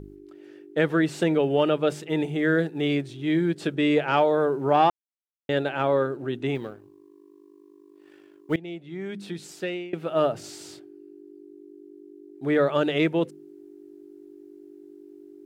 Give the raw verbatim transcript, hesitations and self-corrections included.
Every single one of us in here needs you to be our rock and our Redeemer. We need you to save us. We are unable to